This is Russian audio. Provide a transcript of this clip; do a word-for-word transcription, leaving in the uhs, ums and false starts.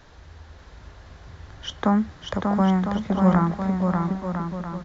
что такое фигура